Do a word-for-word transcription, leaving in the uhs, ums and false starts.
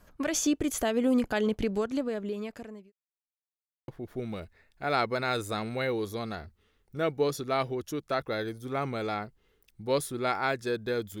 В России представили уникальный прибор для выявления коронавируса. Fufume, elabena zamwe ozona. Ne boss la ho chu takra ridula mela. Boss la aje de